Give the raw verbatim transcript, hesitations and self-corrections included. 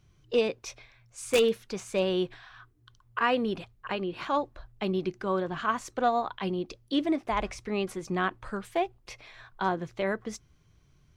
it safe to say, I need I need help, I need to go to the hospital, I need to, even if that experience is not perfect, uh, the therapist